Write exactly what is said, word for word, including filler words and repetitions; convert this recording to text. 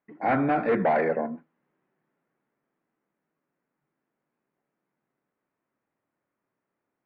Anna e Byron.